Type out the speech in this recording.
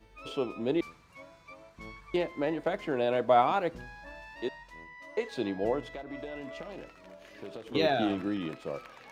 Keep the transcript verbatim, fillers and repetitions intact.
So many can't manufacture an antibiotic in the States anymore. It's got to be done in China because that's where yeah. the key ingredients are.